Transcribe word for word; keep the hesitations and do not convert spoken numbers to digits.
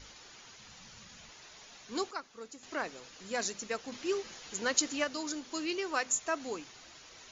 Ну как против правил? Я же тебя купил, значит, я должен повелевать с тобой.